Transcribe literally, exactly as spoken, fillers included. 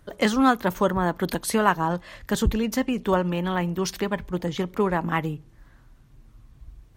És una altra forma de protecció legal que s'utilitza habitualment a la indústria per protegir el programari.